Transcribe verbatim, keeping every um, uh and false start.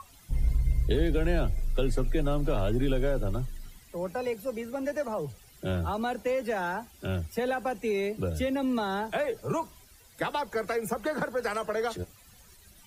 ए गणिया, कल सबके नाम का हाजिरी लगाया था ना? टोटल एक सौ बीस बंदे थे भाऊ। अमर तेजा, छेलापति, चिन्नम्मा। रुक, क्या बात करता है? इन सबके घर पे जाना पड़ेगा?